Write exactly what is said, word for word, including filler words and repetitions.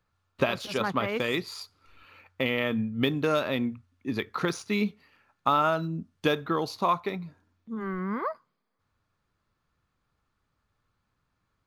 That's, That's just my, my face. face. And Minda and is it Christy on Dead Girls Talking? Hmm.